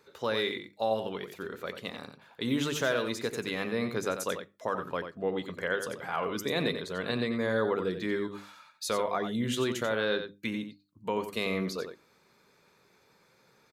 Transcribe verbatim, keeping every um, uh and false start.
play all the way through if I can. I usually try to at least get to the ending because that's like part of like what we compare. It's like how was the ending? Is there an ending there? What do they do? So I usually try to beat both games like